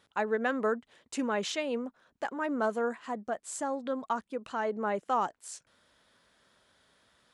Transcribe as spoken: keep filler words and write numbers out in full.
I remembered, to my shame, that my mother had but seldom occupied my thoughts.